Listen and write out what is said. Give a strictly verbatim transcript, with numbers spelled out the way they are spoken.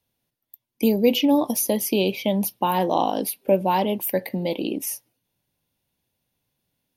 The original association's bylaws provided for committees.